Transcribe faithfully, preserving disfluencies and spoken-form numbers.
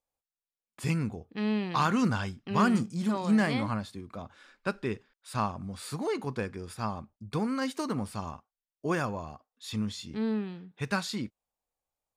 前後、うん、あるない、輪にいる、うん、いないの話というか、だってさ、もうすごいことやけどさ、どんな人でもさ、親は死ぬし、うん、下手しい